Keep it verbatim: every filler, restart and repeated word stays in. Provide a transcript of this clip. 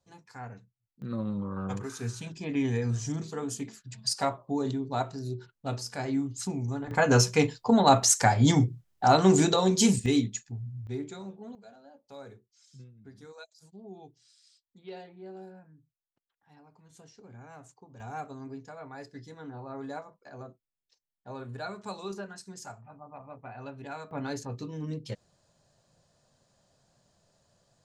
na cara. Não. Ah, professor, sem querer, eu juro pra você que tipo, escapou ali o lápis, o lápis caiu, chumbando na cara dela. Só que como o lápis caiu, ela não viu de onde veio, tipo, veio de algum lugar aleatório. Hum. Porque o lápis voou. E aí ela, aí ela começou a chorar, ficou brava, não aguentava mais, porque, mano, ela olhava, ela, ela virava pra lousa, nós começava, vá, vá, vá, vá, vá. Ela virava pra nós, tava todo mundo inquieto.